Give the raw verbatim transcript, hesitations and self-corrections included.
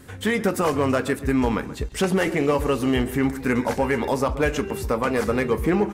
Czyli to, co oglądacie w tym momencie. Przez making of rozumiem film, w którym opowiem o zapleczu powstawania danego filmu